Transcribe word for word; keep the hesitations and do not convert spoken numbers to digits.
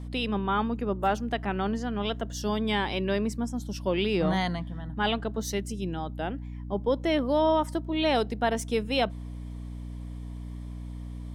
ότι η μαμά μου και ο μπαμπάς μου τα κανόνιζαν όλα τα ψώνια ενώ εμείς ήμασταν στο σχολείο. Ναι, ναι, και εμένα. Μάλλον κάπως έτσι γινόταν. Οπότε εγώ αυτό που λέω, ότι Παρασκευή